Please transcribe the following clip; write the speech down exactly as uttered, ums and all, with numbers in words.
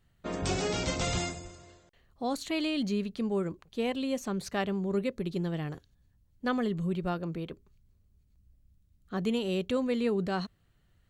ഓസ്ട്രേലിയയിൽ ജീവിക്കുമ്പോഴും കേരളീയ സംസ്കാരം മുറുകെ പിടിക്കുന്നവരാണ് നമ്മളിൽ ഭൂരിഭാഗം പേരും. അതിന് ഏറ്റവും വലിയ ഉദാഹരണം